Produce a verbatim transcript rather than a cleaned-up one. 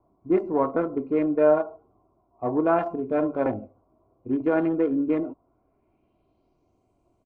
This water became the Abulash return current, rejoining the Indian